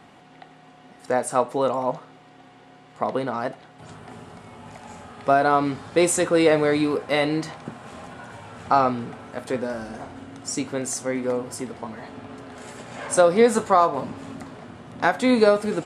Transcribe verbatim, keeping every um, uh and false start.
If that's helpful at all. Probably not. But, um, basically, and where you end, um, after the sequence where you go see the plumber. So, here's the problem. After you go through the